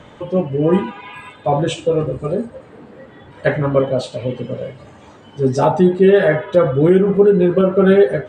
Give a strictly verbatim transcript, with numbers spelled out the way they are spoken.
তো বই পাবলিশ করার ব্যাপারে এক নম্বর কাজটা হতে পারে যে জাতিকে একটা বইয়ের উপরে নির্ভর করে